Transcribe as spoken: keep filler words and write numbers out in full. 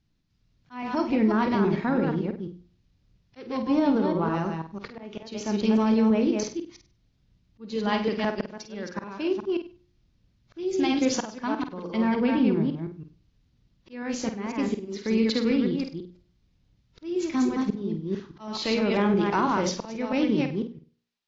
I hope you're not in a hurry. It will be a little while. Could I get you something while you wait? Would you like a cup of tea or coffee? Please make yourself comfortable in our waiting room. Here are some magazines for you to read. Please come with me. I'll show you around the office while you're waiting.